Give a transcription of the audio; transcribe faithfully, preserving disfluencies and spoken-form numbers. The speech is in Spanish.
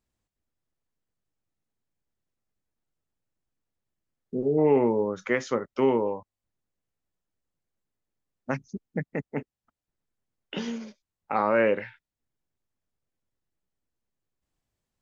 Uh, qué suertudo. A ver,